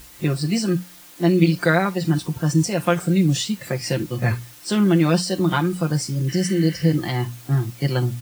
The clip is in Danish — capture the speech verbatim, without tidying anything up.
Jo, så ligesom man ville gøre, hvis man skulle præsentere folk for ny musik, for eksempel. Ja. Så ville man jo også sætte en ramme for dig og sige, at det er sådan lidt hen af uh, et eller andet